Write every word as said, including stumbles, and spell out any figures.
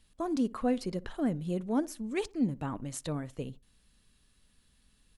Bondi quoted a poem he had once written about Miss Dorothy.